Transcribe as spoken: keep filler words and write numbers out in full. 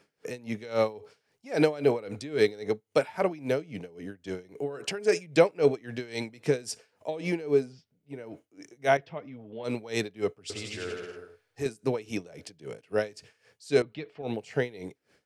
and you go, yeah, no, I know what I'm doing. And they go, but how do we know you know what you're doing? Or it turns out you don't know what you're doing because all you know is, you know, a guy taught you one way to do a procedure, his the way he liked to do it, right? So get formal training.